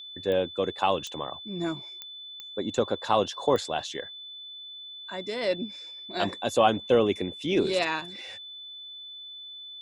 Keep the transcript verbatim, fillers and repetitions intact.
to go to college tomorrow. No. But you took a college course last year. I did. I'm, so I'm thoroughly confused. Yeah.